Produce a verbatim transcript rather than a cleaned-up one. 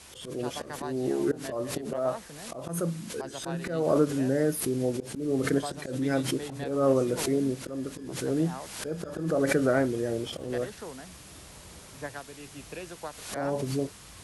على cavadinha o metro e meio pra baixo, né? على حسب عايز الشركة aparelho وعدد de الناس والموظفين ومكان fazer الشركة um دي، هل دي subsídio في meio القاهرة metro ولا show, فين والكلام ده كله fica bem فاهمني؟ alto. فهي بتعتمد على كذا عامل يعني، مش على Fica واحد. bem show, né? Já caberia aqui três ou quatro اه carros. بالظبط.